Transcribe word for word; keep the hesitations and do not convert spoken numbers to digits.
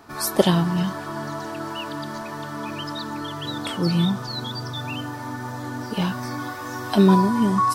zdrowia. Czuję, jak emanując